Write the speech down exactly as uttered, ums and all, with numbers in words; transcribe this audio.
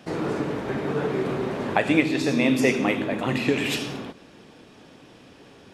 I think it's just a namesake mic. I can't hear it.